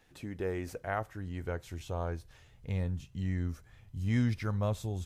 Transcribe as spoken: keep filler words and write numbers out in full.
two days after you've exercised and you've used your muscles